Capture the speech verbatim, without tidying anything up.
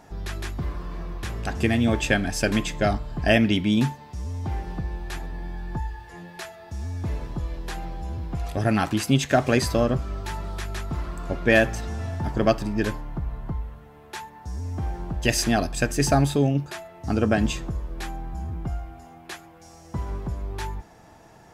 Taky není o čem, S sedm, A M D B. Ohraná písnička, Play Store. Opět Acrobat Reader. Těsně, ale přeci Samsung, Underbench.